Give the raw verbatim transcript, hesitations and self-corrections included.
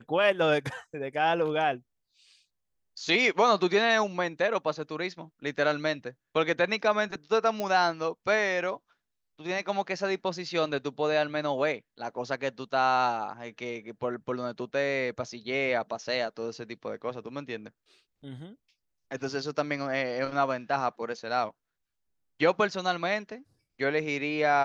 recuerdo de, de cada lugar. Sí, bueno, tú tienes un mes entero para hacer turismo, literalmente. Porque técnicamente tú te estás mudando, pero tú tienes como que esa disposición de tú poder al menos ver la cosa que tú estás, que, que por, por donde tú te pasilleas, paseas, todo ese tipo de cosas, ¿tú me entiendes? Uh-huh. Entonces eso también es, es una ventaja por ese lado. Yo personalmente, yo elegiría